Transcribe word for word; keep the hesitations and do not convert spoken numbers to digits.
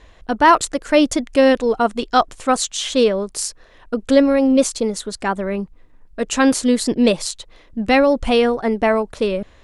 About the cratered girdle of the upthrust shields, a glimmering mistiness was gathering, a translucent mist, beryl pale and beryl clear.